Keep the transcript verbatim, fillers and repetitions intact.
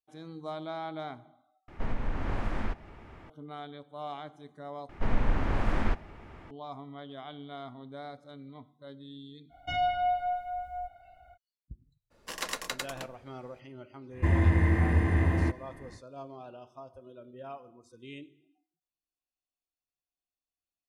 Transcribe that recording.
ضلالة لطاعتك و... اللهم اجعلنا هداة مهتدين. بسم الله الرحمن الرحيم. الحمد لله والصلاة والسلام على خاتم الأنبياء والمرسلين